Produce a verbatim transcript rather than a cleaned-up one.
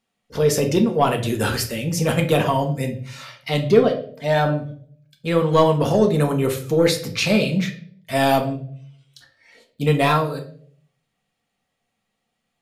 place I didn't want to do those things, you know, and get home and, and do it. Um, you know, and lo and behold, you know, when you're forced to change, um, you know, now